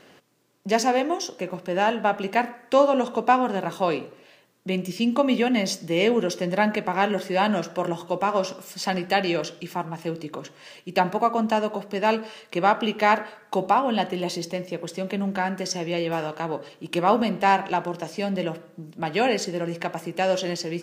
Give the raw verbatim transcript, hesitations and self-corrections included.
Ya sabemos que Cospedal va a aplicar todos los copagos de Rajoy. veinticinco millones de euros tendrán que pagar los ciudadanos por los copagos sanitarios y farmacéuticos. Y tampoco ha contado Cospedal que va a aplicar copago en la teleasistencia, cuestión que nunca antes se había llevado a cabo, y que va a aumentar la aportación de los mayores y de los discapacitados en el servicio